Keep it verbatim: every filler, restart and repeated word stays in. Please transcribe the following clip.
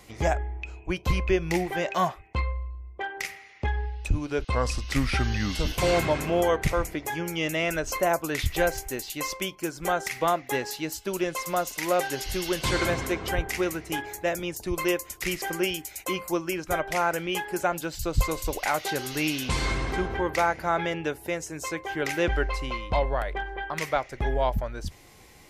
Yeah, we keep it moving, uh to the Constitution music. To form a more perfect union and establish justice, your speakers must bump this, your students must love this. To ensure domestic tranquility, that means to live peacefully. Equally does not apply to me, cause I'm just so so so out your league. To provide common defense and secure liberty. Alright, I'm about to go off on this